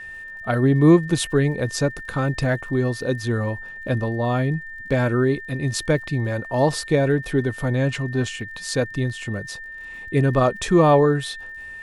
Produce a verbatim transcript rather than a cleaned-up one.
I removed the spring and set the contact wheels at zero, and the line, battery, and inspecting men all scattered through the financial district to set the instruments. In about two hours,